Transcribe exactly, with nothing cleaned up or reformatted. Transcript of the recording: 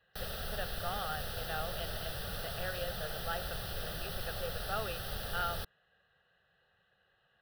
could have gone, you know, in, in the areas or the life of the music of David Bowie. Um,